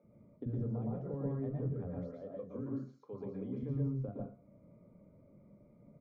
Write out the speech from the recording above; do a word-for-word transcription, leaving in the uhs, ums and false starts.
It is a migratory endoparasite of roots, causing lesions that